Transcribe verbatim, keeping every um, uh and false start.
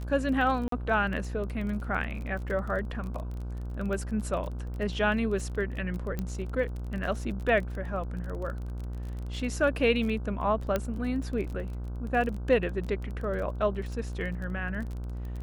Cousin Helen looked on as Phil came in crying after a hard tumble, and was consoled, as Johnny whispered an important secret, and Elsie begged for help in her work. She saw Katie meet them all pleasantly and sweetly, without a bit of the dictatorial elder sister in her manner.